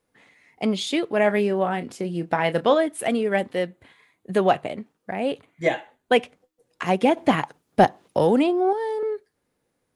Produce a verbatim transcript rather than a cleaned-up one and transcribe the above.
and shoot whatever you want. So you buy the bullets and you rent the the weapon, right? Yeah. Like, I get that, but owning one,